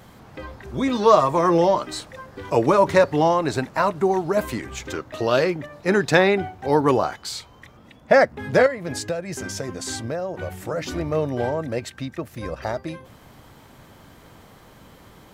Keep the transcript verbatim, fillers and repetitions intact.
We love our lawns. A well-kept lawn is an outdoor refuge to play, entertain, or relax. Heck, there are even studies that say the smell of a freshly mown lawn makes people feel happy